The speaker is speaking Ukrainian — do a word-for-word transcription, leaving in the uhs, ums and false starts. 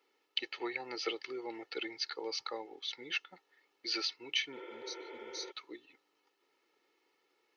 І твоя незрадлива материнська ласкава усмішка, і засмучені міцні носи твої.